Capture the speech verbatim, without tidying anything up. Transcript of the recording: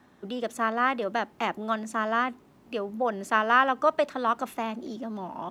ดีกับซาร่าเดี๋ยวแบบแอบงอนซาร่าเดี๋ยวบ่นซาร่าแล้วก็ไปทะเลาะกับแฟนอีกอะหมอ